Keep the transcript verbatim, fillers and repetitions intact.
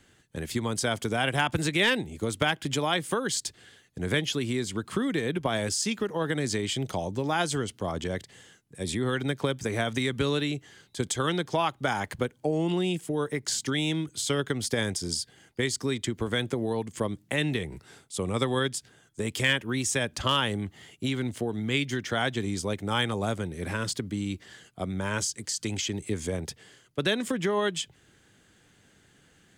And a few months after that, it happens again. He goes back to July first. And eventually he is recruited by a secret organization called the Lazarus Project. As you heard in the clip, they have the ability to turn the clock back, but only for extreme circumstances, basically to prevent the world from ending. So in other words, they can't reset time even for major tragedies like nine eleven. It has to be a mass extinction event. But then for George,